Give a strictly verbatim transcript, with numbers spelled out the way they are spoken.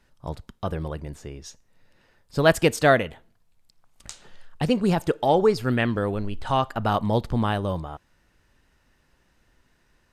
other malignancies. So let's get started. I think we have to always remember when we talk about multiple myeloma